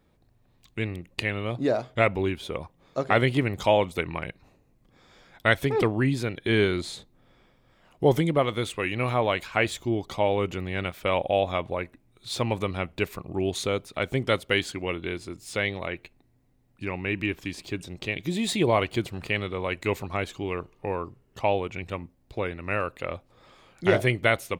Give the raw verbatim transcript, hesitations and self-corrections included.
In Canada? Yeah. I believe so. Okay. I think even college they might. And I think hmm. the reason is, well, think about it this way. You know how like high school, college, and the N F L all have like, some of them have different rule sets. I think that's basically what it is. It's saying like, you know, maybe if these kids in Canada, because you see a lot of kids from Canada like go from high school or, or college and come play in America. Yeah. I think that's the